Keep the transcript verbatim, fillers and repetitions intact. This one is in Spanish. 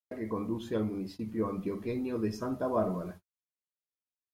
que conduce al municipio antioqueño de Santa Bárbara.